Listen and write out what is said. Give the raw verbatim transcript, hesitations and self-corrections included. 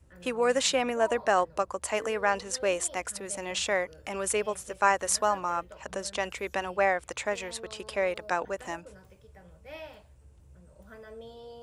He wore the chamois leather belt buckled tightly around his waist next to his inner shirt, and was able to defy the swell mob had those gentry been aware of the treasures which he carried about with him.